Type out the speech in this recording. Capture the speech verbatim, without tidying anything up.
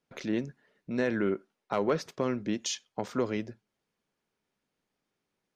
McLean naît le à West Palm Beach, en Floride.